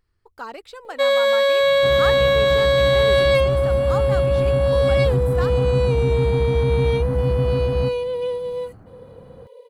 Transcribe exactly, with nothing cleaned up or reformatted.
કાર્યક્ષમ બનાવવા માટે આર્ટિફિશિયલ ઇન્ટેલિજન્સની સંભાવના વિશે ખૂબ જ ઉત્સાહી.